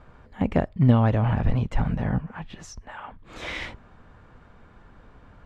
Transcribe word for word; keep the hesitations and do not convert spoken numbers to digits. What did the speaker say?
I got, no, I don't have any tone there. I just, no.